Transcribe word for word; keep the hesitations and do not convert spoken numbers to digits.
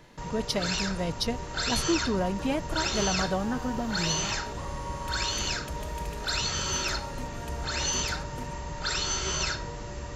cinquecento invece la scultura in pietra della Madonna col Bambino.